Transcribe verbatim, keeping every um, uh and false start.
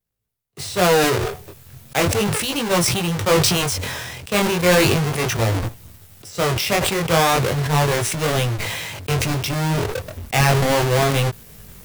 So I think feeding those heating proteins can be very individual. So check your dog and how they're feeling. If you do add more warming